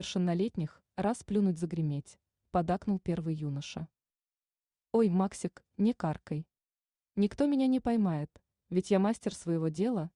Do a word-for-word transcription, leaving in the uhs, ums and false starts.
Совершеннолетних раз плюнуть загреметь, поддакнул первый юноша. Ой, Максик, не каркай. Никто меня не поймает, ведь я мастер своего дела,